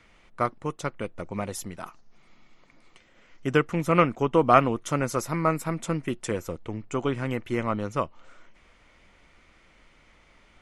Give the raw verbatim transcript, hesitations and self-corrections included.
각 포착됐다고 말했습니다. 이들 풍선은 고도 만 오천에서 삼만 삼천 피트에서 동쪽을 향해 비행하면서